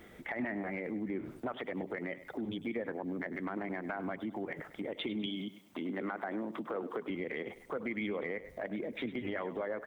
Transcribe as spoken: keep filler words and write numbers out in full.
ထိုင်းနိုင်ငံရဲ့ဥပဒေနောက်ဆက်တဲ့မဟုတ်ပဲနဲ့အကူအညီပေးတဲ့သဘောမျိုးနဲ့မြန်မာနိုင်ငံသားမှကြီးကိုယ်ဒီအခြေအနေဒီမြန်မာတိုင်းကိုသူ့ဖွဲ့ဖွဲ့ပြီးခဲ့တယ်ဖွဲ့ပြီးပြီးတော့လည်းဒီအခြေအနေတွေကိုတွားရောက်